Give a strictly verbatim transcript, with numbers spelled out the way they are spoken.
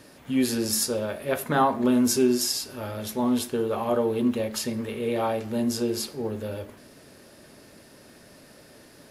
uses uh, F-mount lenses, uh, as long as they're the auto-indexing, the A I lenses or the